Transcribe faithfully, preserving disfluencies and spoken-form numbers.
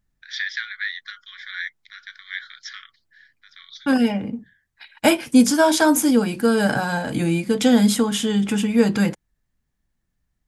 学校里面一旦爆出来，大家都会喝茶那种。对，哎，你知道上次有一个呃有一个真人秀是就是乐队。